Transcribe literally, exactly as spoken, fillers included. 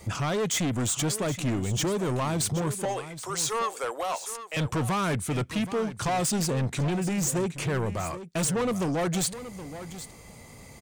High achievers just like you enjoy their lives more fully, preserve their wealth, and provide for the people, causes, and communities they care about. As one of the largest